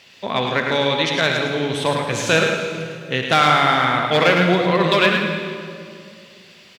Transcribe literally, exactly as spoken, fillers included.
Aurreko diska ez dugu zor ezer, eta horren ondoren